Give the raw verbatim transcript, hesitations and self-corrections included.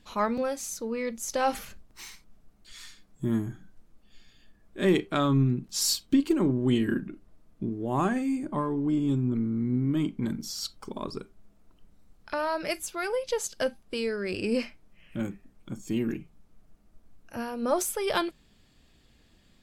harmless, weird stuff. Yeah. Hey, um, speaking of weird, why are we in the maintenance closet? Um, it's really just a theory. A, a theory? Uh, mostly un-